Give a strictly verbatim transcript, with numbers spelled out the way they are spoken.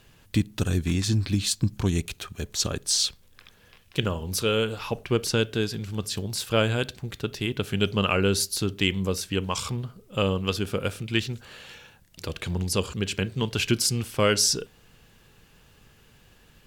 die drei wesentlichsten Projekt-Websites. Genau, unsere Hauptwebseite ist informationsfreiheit punkt a t. Da findet man alles zu dem, was wir machen äh, und was wir veröffentlichen. Dort kann man uns auch mit Spenden unterstützen, falls